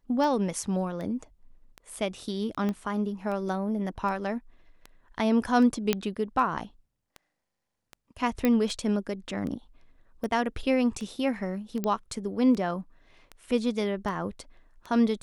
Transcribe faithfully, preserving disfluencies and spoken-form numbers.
"Well, Miss Morland," said he, on finding her alone in the parlour, "I am come to bid you good-bye." Catherine wished him a good journey. Without appearing to hear her, he walked to the window, fidgeted about, hummed a